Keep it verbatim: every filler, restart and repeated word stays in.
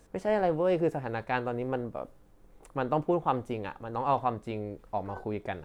ไม่ใช่อะไรเว้ยคือสถานการณ์ตอนนี้มันแบบมันต้องพูดความจริงอ่ะมันต้องเอาความจริงออกมาคุยกัน